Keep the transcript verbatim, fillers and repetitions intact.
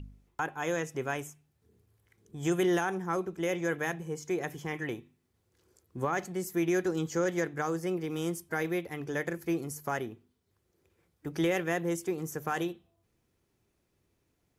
or iOS device. You will learn how to clear your web history efficiently. Watch this video to ensure your browsing remains private and clutter-free in Safari. To clear web history in Safari,